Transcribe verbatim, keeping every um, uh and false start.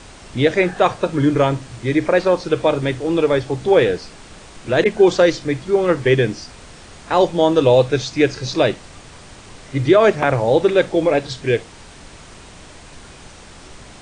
nege en tagtig miljoen rand deur die Vrystaatse Departement Onderwys voltooi is, bly die koshuis met tweehonderd beddens elf maande later steeds gesluit. Die D A het herhaaldelik kommer uitgespreek